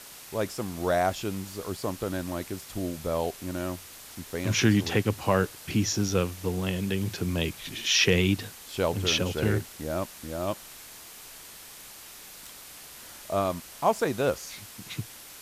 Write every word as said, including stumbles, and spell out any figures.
like some rations or something in like his tool belt, you know. Some fancy I'm sure you take apart pieces of the landing to make shade, shelter, and shelter. And shade. Yep, yep. Um, I'll say this: